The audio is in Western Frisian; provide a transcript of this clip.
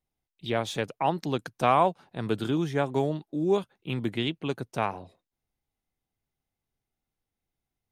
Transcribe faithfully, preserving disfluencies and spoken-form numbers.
Hja set amtlike taal en bedriuwsjargon oer yn begriplike taal.